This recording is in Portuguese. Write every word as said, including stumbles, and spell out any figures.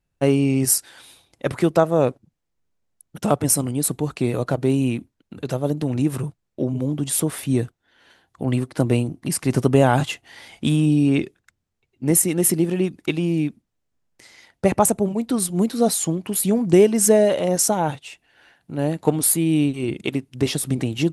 Mas é porque eu tava, eu tava pensando nisso porque eu acabei, eu tava lendo um livro, O Mundo de Sofia, um livro que também, escrita também é arte. E nesse, nesse livro ele, ele perpassa por muitos, muitos assuntos e um deles é, é essa arte, né? Como se ele deixa subentendido